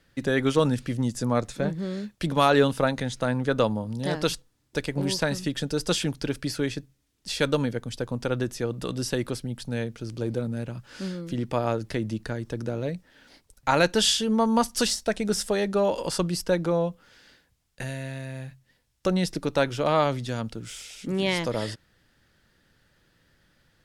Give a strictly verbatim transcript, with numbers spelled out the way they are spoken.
i te jego żony w piwnicy martwe. Mhm. Pygmalion, Frankenstein, wiadomo. Nie? Tak. Też, tak jak mówisz, science fiction, to jest też film, który wpisuje się świadomie w jakąś taką tradycję od Odysei Kosmicznej przez Blade Runnera, mhm. Philipa K. Dicka i tak dalej. Ale też ma, ma coś takiego swojego, osobistego. E, to nie jest tylko tak, że a, widziałam to już nie. sto razy.